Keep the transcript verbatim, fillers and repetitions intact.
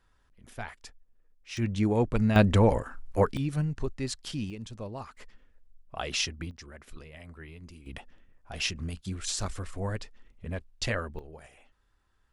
In fact, should you open that door, or even put this key into the lock, I should be dreadfully angry indeed. I should make you suffer for it in a terrible way.